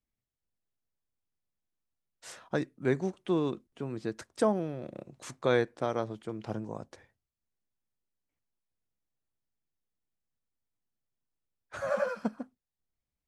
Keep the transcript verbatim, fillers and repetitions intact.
아니, 외국도 좀 이제 특정 국가에 따라서 좀 다른 것 같아.